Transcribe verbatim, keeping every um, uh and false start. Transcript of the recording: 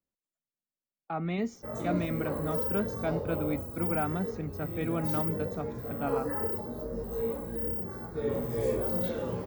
A més, hi ha membres nostres que han traduït programes sense fer-ho en nom de Softcatalà.